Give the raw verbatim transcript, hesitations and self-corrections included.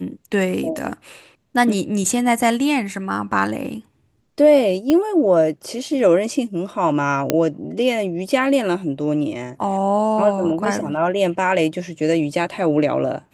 对的。那你你现在在练是吗？芭蕾？对，因为我其实柔韧性很好嘛，我练瑜伽练了很多年，然后怎哦，么会怪不，想到练芭蕾？就是觉得瑜伽太无聊了。